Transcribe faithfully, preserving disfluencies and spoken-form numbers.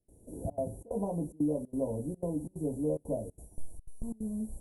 Uh, tell how much you love the Lord. You know Jesus loved Christ. Mm-hmm.